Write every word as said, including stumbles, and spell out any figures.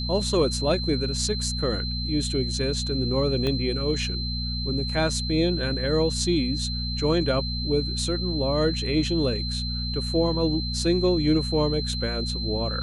Also, it's likely that a sixth current used to exist in the northern Indian Ocean when the Caspian and Aral seas joined up with certain large Asian lakes to form a single uniform expanse of water.